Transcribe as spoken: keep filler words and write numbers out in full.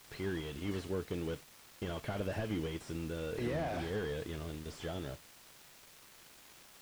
period. He was working with, you know, kind of the heavyweights in the, in yeah. the area, you know, in this genre.